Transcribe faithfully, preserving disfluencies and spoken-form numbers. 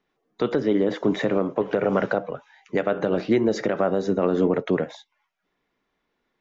Totes elles conserven poc de remarcable, llevat de les llindes gravades de les obertures.